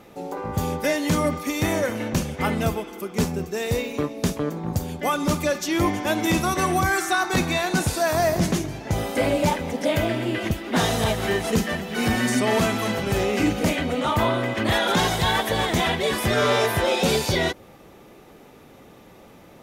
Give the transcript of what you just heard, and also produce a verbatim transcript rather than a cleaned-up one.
Then you appear, I never forget the day. One look at you, and these are the words I began to say. Day after day, my life is incomplete, so incomplete. You came along, now I've got to have you so sweet.